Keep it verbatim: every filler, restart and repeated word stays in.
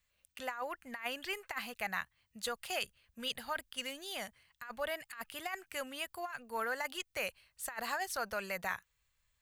Cloud nine ᱨᱤᱧ ᱛᱟᱦᱮᱸ ᱠᱟᱱᱟ ᱡᱚᱠᱷᱮᱡ ᱢᱤᱫᱦᱚᱲ ᱠᱤᱨᱤᱧᱤᱭᱟᱹ ᱟᱵᱚᱨᱮᱱ ᱟᱹᱠᱤᱞᱟᱱ ᱠᱟᱹᱢᱤᱭᱟᱹ ᱠᱚᱣᱟᱜ ᱜᱚᱲᱚ ᱞᱟᱹᱜᱤᱫ ᱛᱮ ᱥᱟᱨᱦᱟᱣᱮ ᱥᱚᱫᱚᱨ ᱞᱮᱫᱟ ᱾